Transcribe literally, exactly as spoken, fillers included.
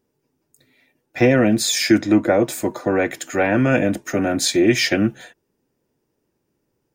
Parents should look out for correct grammar and pronunciation